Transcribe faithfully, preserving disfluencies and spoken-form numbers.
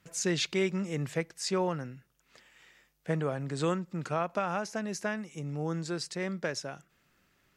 sich gegen Infektionen. Wenn du einen gesunden Körper hast, dann ist dein Immunsystem besser.